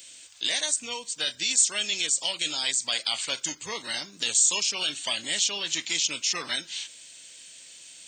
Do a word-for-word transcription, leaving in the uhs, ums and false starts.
Let us note that this training is organized by AFLA two program, the social and financial education of children,